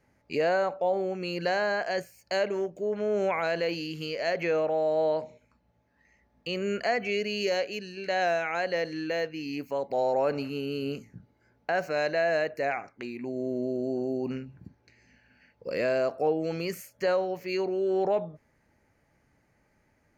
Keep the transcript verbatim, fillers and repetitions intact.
يا قوم لا أسألكم عليه أجرا إن أجري إلا على الذي فطرني أفلا تعقلون ويا قوم استغفروا رب